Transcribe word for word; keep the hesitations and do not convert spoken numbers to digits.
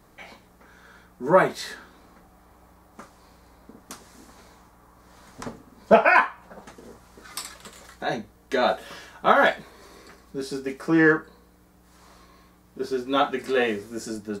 Right. Thank God. Alright. This is the clear. This is not the glaze. This is the